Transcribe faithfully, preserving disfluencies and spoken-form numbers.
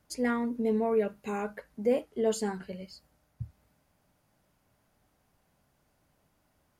Sloan Memorial Park de Los Ángeles.